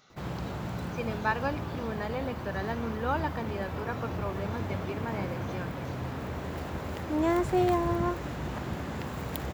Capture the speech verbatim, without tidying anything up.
Sin embargo, el Tribunal Electoral anuló la candidatura por problemas de firma de adhesión. 안녕하세요.